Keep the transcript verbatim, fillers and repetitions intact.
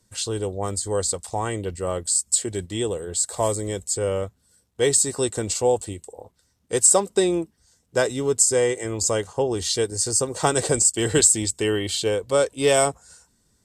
actually the ones who are supplying the drugs to the dealers, causing it to basically control people. It's something that you would say and it's like, holy shit, this is some kind of conspiracy theory shit. But yeah,